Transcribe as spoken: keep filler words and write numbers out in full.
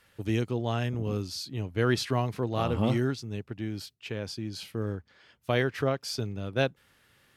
vehicle line was, you know, very strong for a lot uh-huh. of years, and they produced chassis for fire trucks, and uh, that